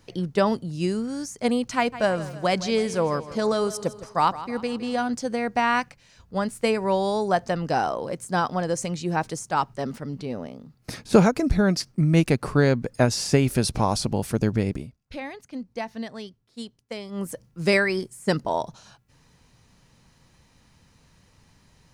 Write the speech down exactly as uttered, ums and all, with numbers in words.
You don't use any type of wedges or pillows to prop your baby onto their back. Once they roll, let them go. It's not one of those things you have to stop them from doing. So how can parents make a crib as safe as possible for their baby? Parents can definitely keep things very simple.